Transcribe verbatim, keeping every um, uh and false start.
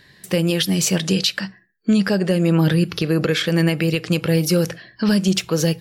Да нежное сердечко. Никогда мимо рыбки, выброшенной на берег, не пройдет, водичку закинет.